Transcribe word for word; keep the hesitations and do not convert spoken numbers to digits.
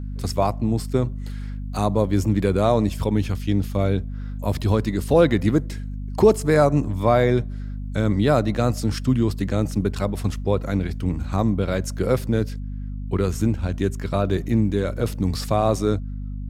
etwas warten musste. Aber wir sind wieder da und ich freue mich auf jeden Fall auf die heutige Folge. Die wird kurz werden, weil ähm, ja, die ganzen Studios, die ganzen Betreiber von Sporteinrichtungen haben bereits geöffnet oder sind halt jetzt gerade in der Öffnungsphase.